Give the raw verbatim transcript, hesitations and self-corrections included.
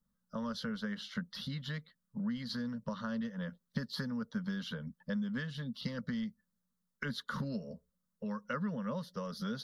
unless there's a strategic reason behind it and it fits in with the vision. And the vision can't be, it's cool, or everyone else does this,